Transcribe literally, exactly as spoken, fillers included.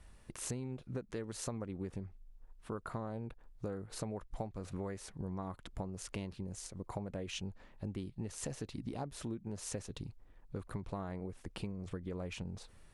It seemed that there was somebody with him, for a kind, though somewhat pompous voice remarked upon the scantiness of accommodation and the necessity, the absolute necessity, of complying with the king's regulations.